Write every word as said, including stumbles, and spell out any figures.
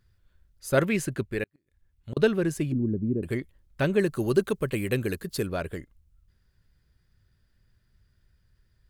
சர்வீஸுக்குப் பிறகு, முதல் வரிசையில் உள்ள வீரர்கள் தங்களுக்கு ஒதுக்கப்பட்ட இடங்களுக்குச் செல்வார்கள்.